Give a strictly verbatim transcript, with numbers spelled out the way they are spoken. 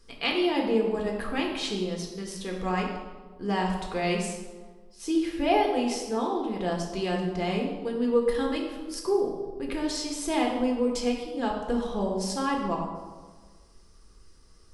Any idea what a crank she is, Mister Bright?" laughed Grace. "She fairly snarled at us the other day when we were coming from school, because she said we were taking up the whole sidewalk."